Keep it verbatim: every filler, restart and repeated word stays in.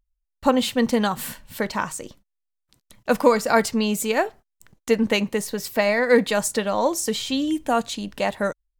punishment enough for Tassie. Of course, Artemisia didn't think this was fair or just at all, so she thought she'd get her